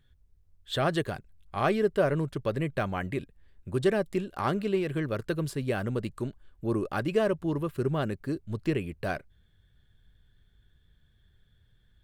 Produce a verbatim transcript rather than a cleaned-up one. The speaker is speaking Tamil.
ஷாஜகான் ஆயிரத்து அறநூற்று பதினெட்டாம் ஆண்டில் குஜராத்தில் ஆங்கிலேயர்கள் வர்த்தகம் செய்ய அனுமதிக்கும் ஒரு அதிகாரப்பூர்வ ஃபிர்மானுக்கு முத்திரையிட்டார்.